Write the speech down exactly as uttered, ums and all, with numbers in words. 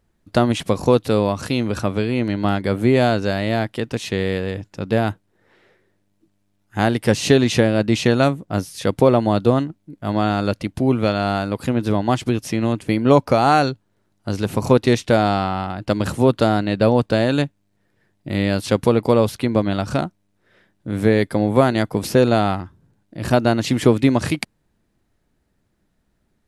אותם משפחות או אחים וחברים עם הגביע, זה היה קטע שאתה יודע, היה לי קשה להישאר אדיש אליו, אז שפו למועדון, גם על הטיפול, ולוקחים את זה ממש ברצינות, ואם לא קהל, אז לפחות יש את המחוות הנהדרות האלה, אז שפו לכל העוסקים במלאכה, וכמובן יעקב סלע, אחד האנשים שעובדים הכי